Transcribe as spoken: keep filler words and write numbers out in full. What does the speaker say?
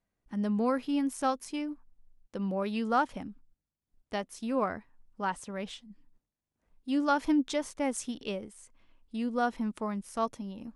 And the more he insults you, the more you love him. That's your laceration. You love him just as he is. You love him for insulting you.